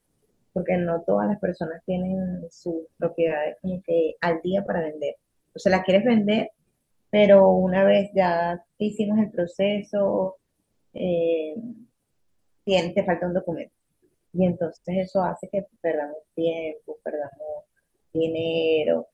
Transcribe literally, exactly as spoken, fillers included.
porque no todas las personas tienen sus propiedades como que al día para vender. O sea, las quieres vender, pero una vez ya hicimos el proceso, eh, tien- te falta un documento. Y entonces eso hace que perdamos tiempo, perdamos dinero.